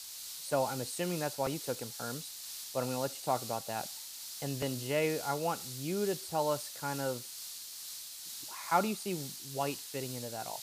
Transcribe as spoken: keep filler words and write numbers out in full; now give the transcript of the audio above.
So I'm assuming that's why you took him, Herms, but I'm going to let you talk about that. And then, Jay, I want you to tell us kind of how do you see White fitting into that offense?